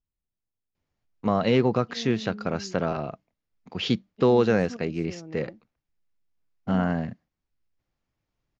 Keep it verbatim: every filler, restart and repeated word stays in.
まあ、英語学う習者からしん。たら、こう筆頭じゃないですか、イギリそうですよね。スって。はい。